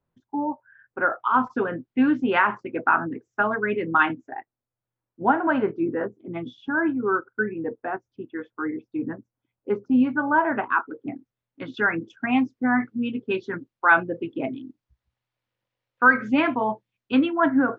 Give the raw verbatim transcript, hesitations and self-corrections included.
school, but are also enthusiastic about an accelerated mindset. One way to do this and ensure you are recruiting the best teachers for your students is to use a letter to applicants, ensuring transparent communication from the beginning. For example, anyone who